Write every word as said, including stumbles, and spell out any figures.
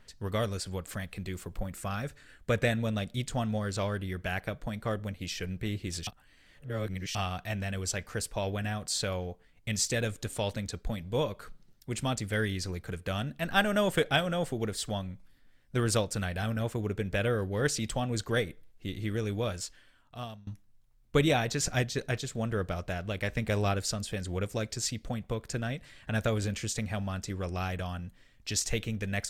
regardless of what Frank can do for point five. But then when like E'Twaun Moore is already your backup point guard when he shouldn't be, he's a uh, and then it was like Chris Paul went out. So instead of defaulting to point Book, which Monty very easily could have done, and I don't know if it, I don't know if it would have swung the result tonight. I don't know if it would have been better or worse. E'Twaun was great. He he really was. Um, but yeah, I just I just I just wonder about that. Like I think a lot of Suns fans would have liked to see point Book tonight, and I thought it was interesting how Monty relied on just taking the next